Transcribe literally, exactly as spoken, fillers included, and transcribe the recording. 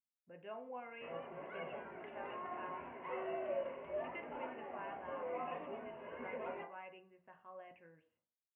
But don't worry, you can print the file out and use it for writing these letters.